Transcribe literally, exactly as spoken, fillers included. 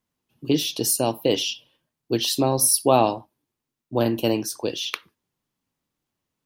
Wish to sell fish, which smells swell when getting squished.